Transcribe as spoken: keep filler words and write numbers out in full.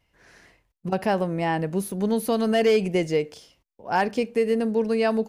Bakalım yani bu bunun sonu nereye gidecek? O erkek dediğinin burnu yamuk